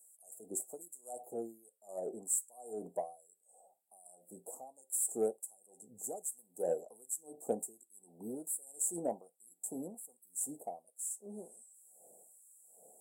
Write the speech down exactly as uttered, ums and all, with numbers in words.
I think is pretty directly uh, inspired by uh, the comic strip titled Judgment Day, originally printed in Weird Fantasy number eighteen from E C Comics. Mm-hmm.